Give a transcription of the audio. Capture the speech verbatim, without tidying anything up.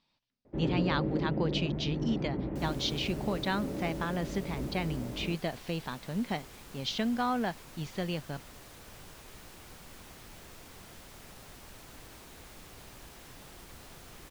内塔尼亚胡他过去执意的要持续扩张在巴勒斯坦占领区的非法屯垦，也升高了以色列和